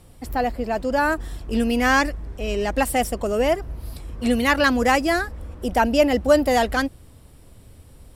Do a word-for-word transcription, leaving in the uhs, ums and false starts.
Esta legislatura iluminar eh, la plaza de Zocodover, iluminar la muralla y también el puente de Alcántara.